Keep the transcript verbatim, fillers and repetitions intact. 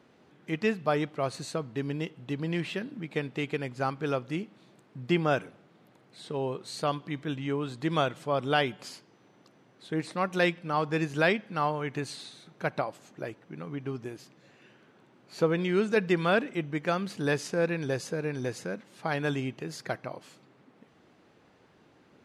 It is by a process of diminu- diminution. We can take an example of the dimmer. So some people use dimmer for lights. So it's not like now there is light, now it is cut off. Like, you know, we do this. So when you use the dimmer, it becomes lesser and lesser and lesser. Finally it is cut off.